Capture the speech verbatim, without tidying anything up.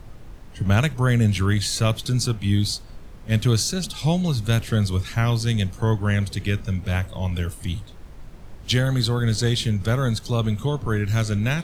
traumatic brain injury, substance abuse, and to assist homeless veterans with housing and programs to get them back on their feet. Jeremy's organization, Veterans Club Incorporated, has a national